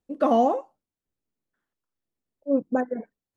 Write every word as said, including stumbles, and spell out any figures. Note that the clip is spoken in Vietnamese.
Cũng có. Ừ, bài